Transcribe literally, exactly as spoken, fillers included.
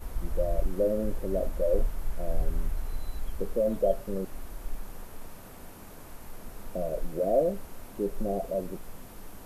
He's uh, learning to let go. Um, performed definitely uh, well, if not as